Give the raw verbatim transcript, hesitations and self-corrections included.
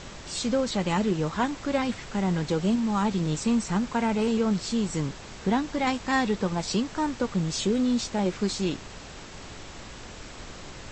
指導者であるヨハン・クライフからの助言もありにせんさんからゼロよんシーズン、フランク・ライカールトが新監督に就任した エフシー。